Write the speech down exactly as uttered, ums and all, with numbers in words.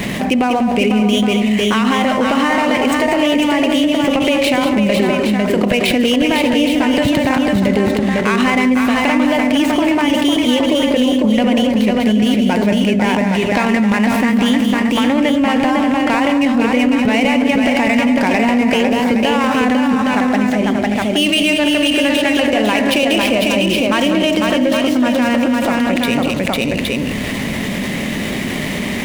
అతిభావం పెరిగింది. ఆహార ఉపహారాల ఇష్టత లేని వారికి సుఖపేక్ష ఉండదు. సుఖపేక్ష లేని వారికి సంతుష్టత ఉండదు. ఆహారాన్ని సక్రమంగా తీసుకునే వారికి ఏ కోరికలు ఉండవని చెబుతుంది భగవద్గీత. కావున మనశ్శాంతి, మనోనిర్మలత, కారుణ్య హృదయం, వైరాగ్యం కారణం కలగాలంటే శుద్ధ ఆహారం తప్పనిసరి. ఈ వీడియో కనుక మీకు నచ్చినట్లయితే లైక్ చేయండి, షేర్ చేయండి. మరిన్ని లేటెస్ట్ సమాచారాన్ని సబ్స్క్రైబ్ చేయండి.